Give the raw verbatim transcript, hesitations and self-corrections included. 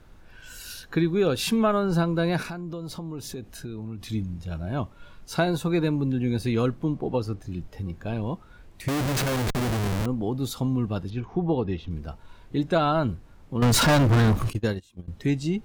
그리고요, 십만 원 상당의 한돈 선물 세트 오늘 드리잖아요. 사연 소개된 분들 중에서 십 분 뽑아서 드릴 테니까요. 뒤에 사연 소개되면 모두 선물 받으실 후보가 되십니다. 일단 오늘 사연 보내놓고 기다리시면 되지?